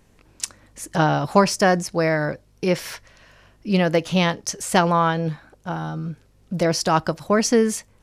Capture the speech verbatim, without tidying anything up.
uh, horse studs where if, you know, they can't sell on um, their stock of horses,